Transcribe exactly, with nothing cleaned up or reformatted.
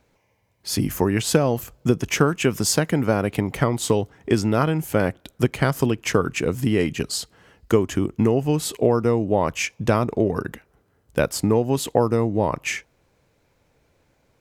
See for yourself that the Church of the Second Vatican Council is not in fact the Catholic Church of the ages. Go to novus ordo watch dot org. That's Novus Ordo Watch.